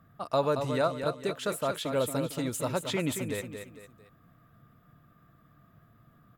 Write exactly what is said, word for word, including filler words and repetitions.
ಅವಧಿಯ ಪ್ರತ್ಯಕ್ಷ ಸಾಕ್ಷಿಗಳ ಸಂಖ್ಯೆಯು ಸಹ ಕ್ಷೀಣಿಸಿದೆ.